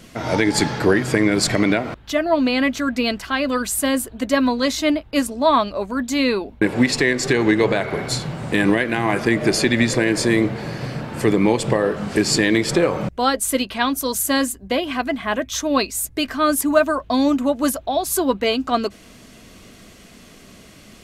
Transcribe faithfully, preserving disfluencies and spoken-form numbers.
I think it's a great thing that it's coming down. General Manager Dan Tyler says the demolition is long overdue. If we stand still, we go backwards. And right now, I think the city of East Lansing, for the most part, is standing still. But City Council says they haven't had a choice because whoever owned what was also a bank on the